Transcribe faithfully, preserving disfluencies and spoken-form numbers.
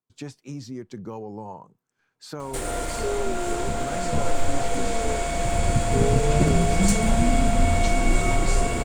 just easier to go along. So,